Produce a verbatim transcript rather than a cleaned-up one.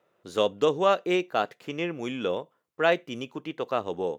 জব্দ হোৱা এই কাঠখিনিৰ মূল্য প্ৰায় তিনি কোটি টকা হ'ব।